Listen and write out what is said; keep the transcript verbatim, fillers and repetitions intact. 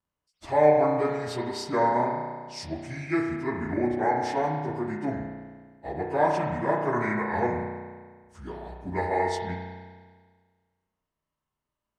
स्थामण्डलीसदस्यानां स्वकीयहितविरोधांशान् प्रकटितुम् अवकाशनिराकरणेन अहं व्याकुलः अस्मि।